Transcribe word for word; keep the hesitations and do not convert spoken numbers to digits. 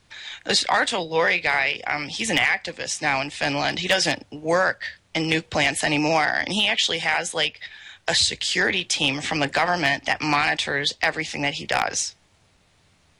This Arto Luori guy, um, he's an activist now in Finland. He doesn't work in nuke plants anymore, and he actually has like a security team from the government that monitors everything that he does.